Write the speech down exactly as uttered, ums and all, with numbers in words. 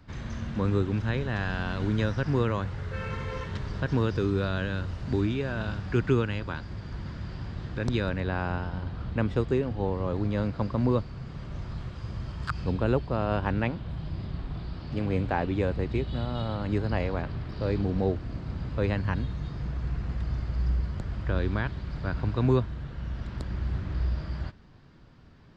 Mọi người cũng thấy là Quy Nhơn hết mưa rồi. Hết mưa từ buổi trưa trưa này các bạn. Đến giờ này là năm sáu tiếng đồng hồ rồi Quy Nhơn không có mưa. Cũng có lúc hạnh nắng. Nhưng hiện tại bây giờ thời tiết nó như thế này các bạn, hơi mù mù, hơi hanh hảnh. Trời mát và không có mưa.